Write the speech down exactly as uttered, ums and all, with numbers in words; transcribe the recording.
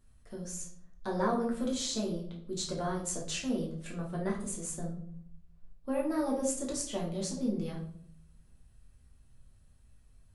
'cause allowing for the shade which divides a trade from a fanaticism, were analogous to the stranglers of India.